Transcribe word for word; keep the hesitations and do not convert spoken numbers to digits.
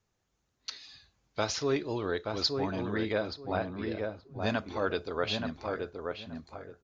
Vasily Ulrich was born in Riga, Latvia, then a part of the Russian Empire.